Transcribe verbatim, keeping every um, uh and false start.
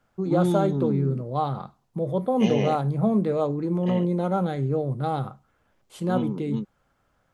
う野菜というのん。はもうほとんどがええ。日本では売り物ええ。にならないようなしなびていっうんうん。